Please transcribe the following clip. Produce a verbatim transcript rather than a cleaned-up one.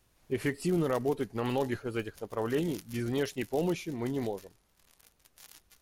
Эффективно работать на многих из этих направлений без внешней помощи мы не можем.